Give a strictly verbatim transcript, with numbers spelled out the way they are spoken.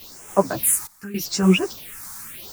Obec. To jest ciąży?